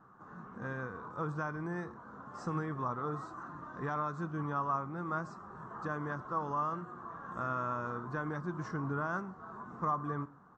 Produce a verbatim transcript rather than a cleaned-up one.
özlərini sınayıblar, öz yaradıcı dünyalarını məhz cəmiyyətdə olan, cəmiyyəti düşündürən problem